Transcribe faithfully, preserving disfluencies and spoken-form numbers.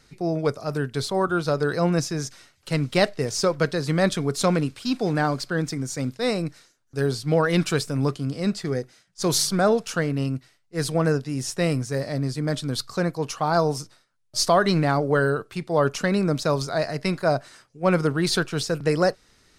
People with other disorders, other illnesses can get this. So, but as you mentioned, with so many people now experiencing the same thing, there's more interest in looking into it. So smell training is one of these things. And as you mentioned, there's clinical trials starting now where people are training themselves. I, I think uh, one of the researchers said they let